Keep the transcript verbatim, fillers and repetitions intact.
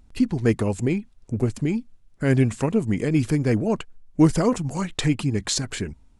People make of me, with me, and in front of me anything they want, without my taking exception.